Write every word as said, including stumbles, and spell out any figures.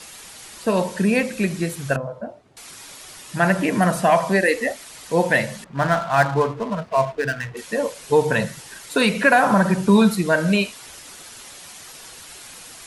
So create click చేసిన తర్వాత మనకి మన సాఫ్ట్వేర్ అయితే ఓపెన్ అయింది. మన ఆర్ట్ బోర్డ్తో మన సాఫ్ట్వేర్ అనేది అయితే ఓపెన్ అయింది. సో ఇక్కడ మనకి టూల్స్ ఇవన్నీ